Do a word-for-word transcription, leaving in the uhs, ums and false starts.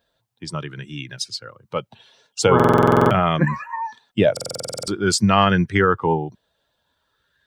He's not even a he necessarily. But so, um, yeah, this non-empirical